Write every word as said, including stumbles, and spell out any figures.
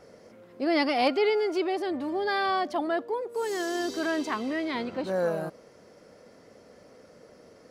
이건 약간 애들 있는 집에서는 누구나 정말 꿈꾸는 그런 장면이 아닐까 싶어요. 네.